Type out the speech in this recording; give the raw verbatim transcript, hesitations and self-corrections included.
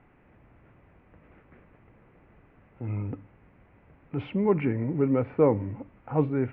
And the smudging with my thumb has the